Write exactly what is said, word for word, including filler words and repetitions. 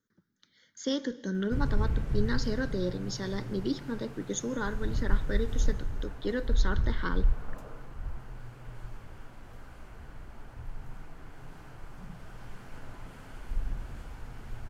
Seetõttu on nulmad avatud pinnase erodeerimisele nii vihmade kui ka suurearvulise rahvaürituste tõttu, kirjutab Saarte Hääl.